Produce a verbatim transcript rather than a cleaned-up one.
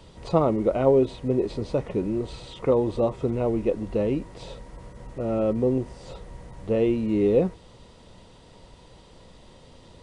Time, we've got hours, minutes and seconds, scrolls off, and now we get the date, uh, month, day, year.